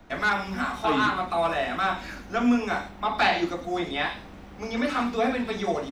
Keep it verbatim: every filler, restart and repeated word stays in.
แต่มากมึงหาข้ออ้างมาตอแหลมากแล้วมึงอ่ะมาแปะอยู่กับกูอย่างเงี้ยมึงยังไม่ทำตัวให้เป็นประโยชน์